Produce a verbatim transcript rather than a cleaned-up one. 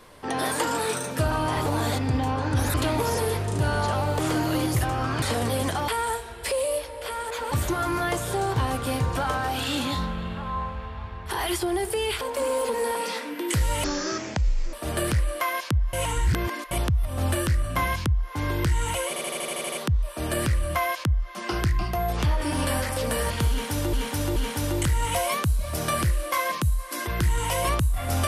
I just wanna be happy tonight.